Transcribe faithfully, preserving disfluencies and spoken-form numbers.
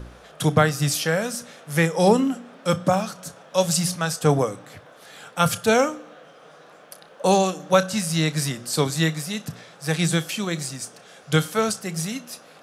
to buy these shares, they own a part of this masterwork. After, or what is the exit? So the exit, there is a few exits. The first exit